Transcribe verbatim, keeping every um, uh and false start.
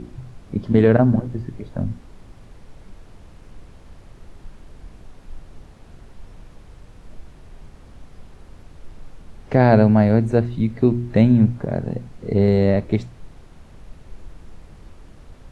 Tem que melhorar muito essa questão. Cara, o maior desafio que eu tenho, cara, é a questão